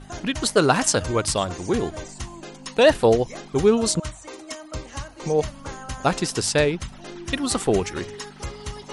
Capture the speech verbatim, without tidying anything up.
but it was the latter who had signed the will. Therefore, the will was more, that is to say, it was a forgery.